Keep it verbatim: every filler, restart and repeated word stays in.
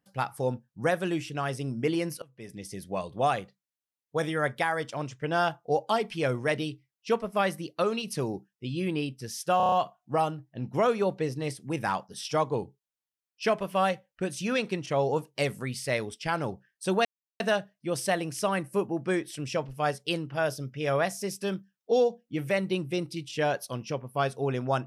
platform revolutionizing millions of businesses worldwide. Whether you're a garage entrepreneur or I P O ready, Shopify is the only tool that you need to start, run, and grow your business without the struggle. Shopify puts you in control of every sales channel. So whether you're selling signed football boots from Shopify's in-person P O S system, or you're vending vintage shirts on Shopify's all-in-one